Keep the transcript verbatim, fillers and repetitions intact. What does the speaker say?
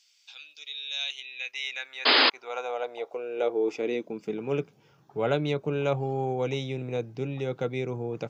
الحمد لله الذي لم يتخذ ولدا ولم يكن له شريك في الملك ولم يكن له ولي من الذل وكبيره